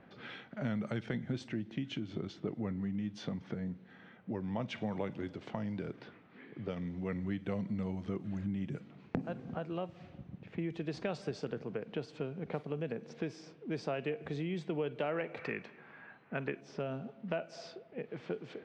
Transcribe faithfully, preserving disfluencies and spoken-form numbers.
And I think history teaches us that when we need something, we're much more likely to find it than when we don't know that we need it. I'd, I'd love for you to discuss this a little bit, just for a couple of minutes. This this idea, because you use the word directed, and it's uh, that's for, for,